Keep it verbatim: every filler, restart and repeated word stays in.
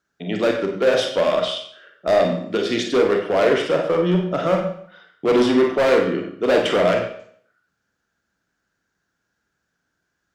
and you're like the best boss. Um, does he still require stuff of you? Uh-huh. What does he require of you? That I try.